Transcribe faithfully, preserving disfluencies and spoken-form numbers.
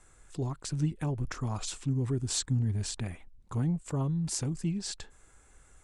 Flocks of the albatross flew over the schooner this day, going from southeast